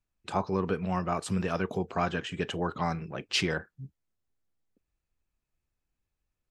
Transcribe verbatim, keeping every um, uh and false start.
talk a little bit more about some of the other cool projects you get to work on, like Cheer.